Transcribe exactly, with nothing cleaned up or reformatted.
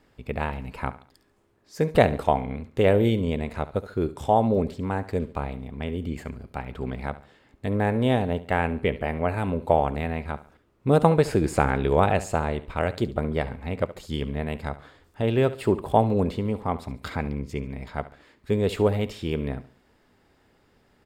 นี่ก็ได้นะครับซึ่งแก่นของ theory นี้นะครับก็คือข้อมูลที่มากเกินไปเนี่ยไม่ได้ดีเสมอไปถูกไหมครับดังนั้นเนี่ยในการเปลี่ยนแปลงวัฒนธรรมองค์กรเนี่ยนะครับเมื่อต้องไปสื่อสารหรือว่า assign ภารกิจบางอย่างให้กับทีมเนี่ยนะครับให้เลือกชุดข้อมูลที่มีความสำคัญจริงๆนะครับซึ่งจะช่วยให้ทีมเนี่ย